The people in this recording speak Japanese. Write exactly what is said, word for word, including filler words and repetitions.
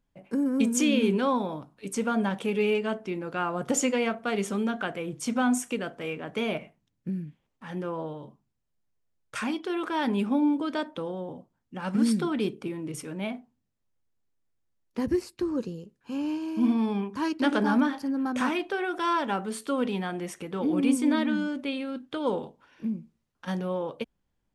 うんうんうんういちいん。の一番泣ける映画っていうのが、私がやっぱりその中で一番好きだった映画で、うん。あの、タイトルが日本語だとラブストーうん。リーって言うんですよね。ラブストーリー。うへえ。ん。タイトなんか名前、ルがそのまま。タイトルがラブストーリーなんですけど、オリうんうジナんうんルで言うと、うん。うん。あの、